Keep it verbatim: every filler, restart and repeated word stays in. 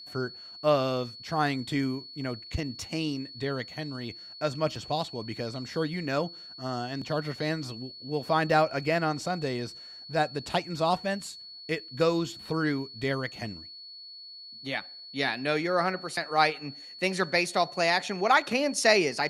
effort of trying to, you know, contain Derrick Henry as much as possible, because I'm sure you know, uh, and Charger fans w- will find out again on Sunday, is that the Titans offense, it goes through Derrick Henry. Yeah. Yeah, no, you're one hundred percent right, and things are based off play action. What I can say is I